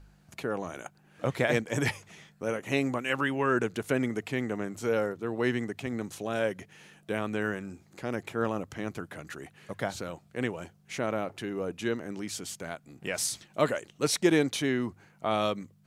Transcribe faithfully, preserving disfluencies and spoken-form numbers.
Carolina. Okay. And, and they, they like hang on every word of defending the kingdom, and they're, they're waving the kingdom flag down there in kind of Carolina Panther country. Okay. So anyway, shout out to uh, Jim and Lisa Staton. Yes. Okay, let's get into um,